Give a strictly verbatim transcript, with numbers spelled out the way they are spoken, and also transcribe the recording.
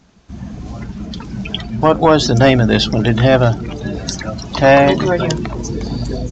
What was the name of this one? Did it have a tag?